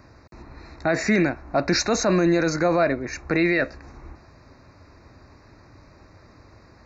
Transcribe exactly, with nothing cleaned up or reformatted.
Афина, а ты что со мной не разговариваешь? Привет.